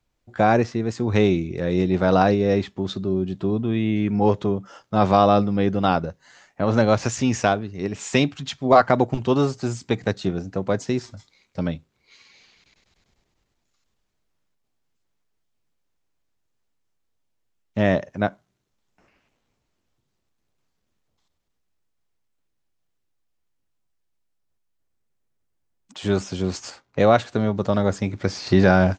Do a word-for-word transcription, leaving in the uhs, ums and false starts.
cara, esse aí vai ser o rei. Aí ele vai lá e é expulso do, de tudo e morto na vala no meio do nada. É uns negócios assim, sabe? Ele sempre, tipo, acaba com todas as suas expectativas. Então pode ser isso, né? Também. É, na- justo, justo. Eu acho que também vou botar um negocinho aqui pra assistir já.